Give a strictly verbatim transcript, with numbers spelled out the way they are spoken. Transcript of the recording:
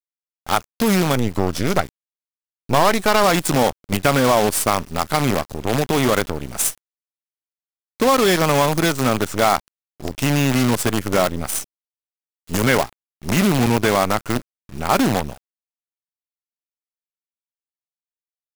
あっという間にごじゅうだい。周りからはいつも見た目はおっさん、中身は子供と言われております。とある映画のワンフレーズなんですが、お気に入りのセリフがあります。夢は見るものではなくなるもの。